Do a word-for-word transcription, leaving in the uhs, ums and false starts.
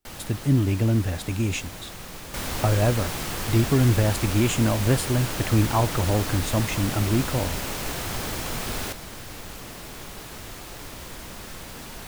in legal investigations. However, deeper investigation of this link between alcohol consumption and recall